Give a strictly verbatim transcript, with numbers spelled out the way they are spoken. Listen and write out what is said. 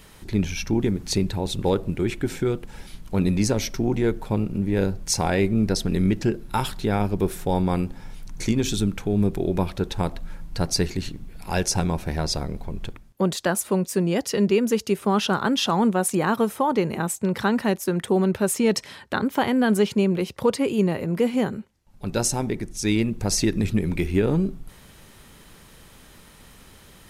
Klinische Studie mit zehntausend Leuten durchgeführt. Und in dieser Studie konnten wir zeigen, dass man im Mittel acht Jahre bevor man klinische Symptome beobachtet hat, tatsächlich Alzheimer vorhersagen konnte. Und das funktioniert, indem sich die Forscher anschauen, was Jahre vor den ersten Krankheitssymptomen passiert. Dann verändern sich nämlich Proteine im Gehirn. Und das haben wir gesehen, passiert nicht nur im Gehirn,